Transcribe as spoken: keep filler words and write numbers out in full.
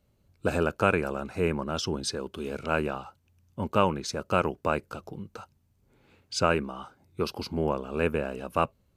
Lähellä Karjalan heimon asuinseutujen rajaa on kaunis ja karu paikkakunta. Saimaa, joskus muualla leveä ja vapaa,